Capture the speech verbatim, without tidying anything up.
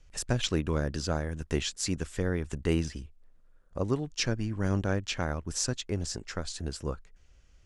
Especially do I desire that they should see the Fairy of the Daisy, a little chubby, round-eyed child with such innocent trust in his look.